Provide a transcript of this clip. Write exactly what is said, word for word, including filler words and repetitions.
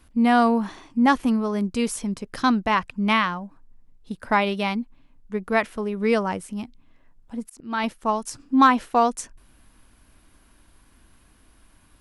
"No, nothing will induce him to come back now," he cried again, regretfully realizing it. "But it's my fault, my fault."